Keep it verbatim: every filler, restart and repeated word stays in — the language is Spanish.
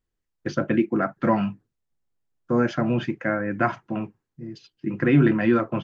esa película Tron. Toda esa música de Daft Punk es increíble y me ayuda a